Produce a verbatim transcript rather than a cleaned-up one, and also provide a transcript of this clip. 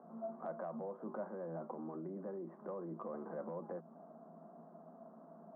Acabó su carrera como líder histórico en rebotes